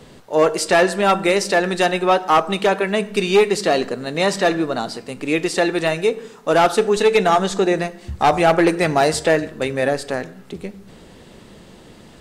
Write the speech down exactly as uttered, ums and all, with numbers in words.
और स्टाइल्स में आप गए, स्टाइल में जाने के बाद आपने क्या करना है, क्रिएट स्टाइल करना है। नया स्टाइल भी बना सकते हैं। क्रिएट स्टाइल पे जाएंगे और आपसे पूछ रहे कि नाम इसको दे दें। आप यहाँ पर लिखते हैं माई स्टाइल, भाई मेरा स्टाइल, ठीक है।